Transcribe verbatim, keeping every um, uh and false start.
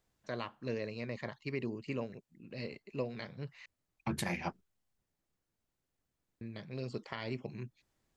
จะหลับเลยอะไรเงี้ยในขณะที่ไปดูที่โรงเอ่อโรงหนังเข้าใจครับหนังเรื่องสุดท้ายที่ผม